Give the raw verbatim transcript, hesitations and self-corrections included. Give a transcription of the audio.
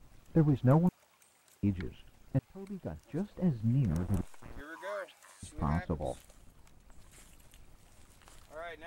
There was no one for ages, and Toby got just as near the Here we go. as possible. All right, now